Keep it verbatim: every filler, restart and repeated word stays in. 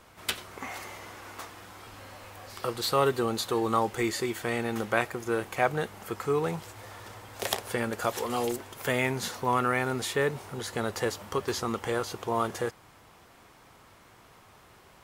I've decided to install an old P C fan in the back of the cabinet for cooling. Found a couple of old fans lying around in the shed. I'm just going to test, put this on the power supply and test.